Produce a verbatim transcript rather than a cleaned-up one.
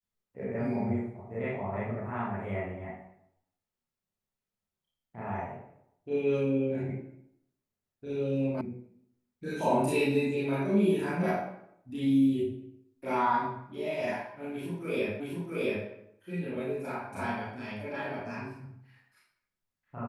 เดี๋ยวแล้วผมมีจะได้ของอะไรคุณภาพมาแทนอย่างเงี้ยใช่คือคือมันคือของเจนจริงๆมันก็มีทั้งแบบดีกลางแย่มันมีทุกเกรดมีทุกเกรดขึ้นอยู่ว่าจะจ่ายจ่ายแบบไหนก็ได้แบบนั้น